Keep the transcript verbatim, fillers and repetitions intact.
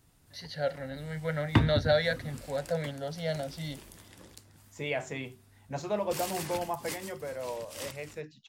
Chicharrón es muy bueno y no sabía que en Cuba también lo hacían así. Sí, así. Nosotros lo cortamos un poco más pequeño, pero es ese chicharrón.